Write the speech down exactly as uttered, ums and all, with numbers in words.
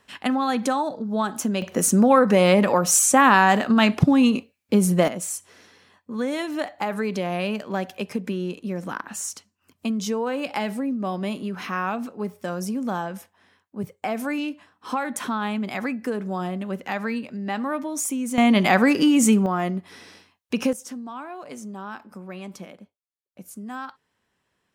And while I don't want to make this morbid or sad, my point is this. Live every day like it could be your last. Enjoy every moment you have with those you love, with every hard time and every good one, with every memorable season and every easy one, because tomorrow is not granted. It's not